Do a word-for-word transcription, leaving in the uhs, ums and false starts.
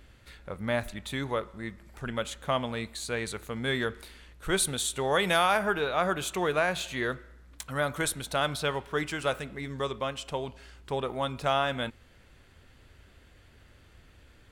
of Matthew two, what we pretty much commonly say is a familiar Christmas story. Now, I heard a, I heard a story last year around Christmas time. Several preachers, I think even Brother Bunch told told it one time, and